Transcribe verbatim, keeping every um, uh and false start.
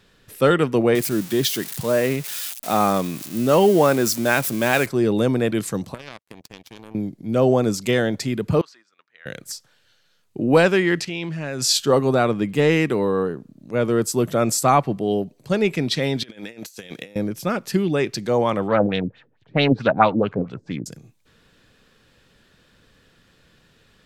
third of the way through district play. Um, no one is mathematically eliminated from playoff contention, and no one is guaranteed a postseason appearance. Whether your team has struggled out of the gate or whether it's looked unstoppable, plenty can change in an instant, and it's not too late to go on a run and change the outlook of the season.